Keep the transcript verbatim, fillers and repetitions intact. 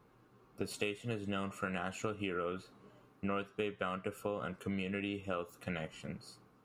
The station is known for Natural Heroes, North Bay Bountiful and Community Health Connections.